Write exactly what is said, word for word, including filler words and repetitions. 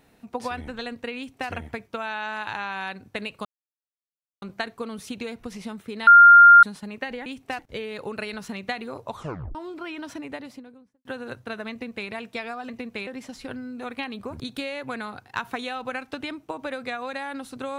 un poco sí. antes de la entrevista sí. respecto a, a tener, contar con un sitio de disposición final sanitaria, eh, un relleno sanitario, ojalá no un relleno sanitario, sino que un centro de tratamiento integral que haga valentamente integralización de orgánicos y que, bueno, ha fallado por harto tiempo, pero que ahora nosotros